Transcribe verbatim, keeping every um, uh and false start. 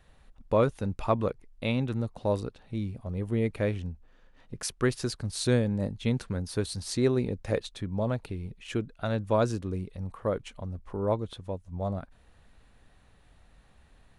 Both in public and in the closet, he, on every occasion, expressed his concern that gentlemen so sincerely attached to monarchy should unadvisedly encroach on the prerogative of the monarch.